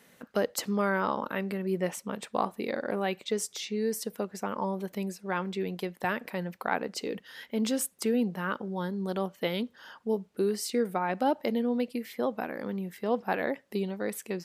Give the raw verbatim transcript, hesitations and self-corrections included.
but tomorrow I'm going to be this much wealthier. Or like just choose to focus on all the things around you and give that kind of gratitude. And just doing that one little thing will boost your vibe up, and it will make you feel better. And when you feel better, the universe gives